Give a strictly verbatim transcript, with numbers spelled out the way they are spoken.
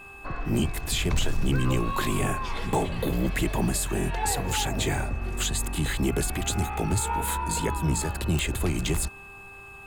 Nikt się przed nimi nie ukryje, bo głupie pomysły są wszędzie. Wszystkich niebezpiecznych pomysłów, z jakimi zetknie się twoje dziecko,